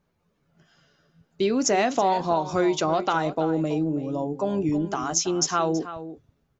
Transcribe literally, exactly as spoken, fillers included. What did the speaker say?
表姐放學去左大埔美湖路公園打韆鞦